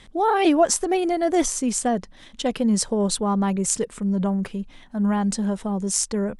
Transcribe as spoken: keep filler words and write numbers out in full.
"Why, what's the meaning of this?" he said, checking his horse while Maggie slipped from the donkey and ran to her father's stirrup.